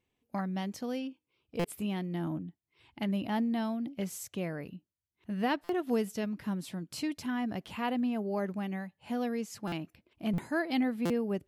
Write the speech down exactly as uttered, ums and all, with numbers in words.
Or mentally, it's the unknown. And the unknown is scary. That bit of wisdom comes from two-time Academy Award winner Hilary Swank in her interview with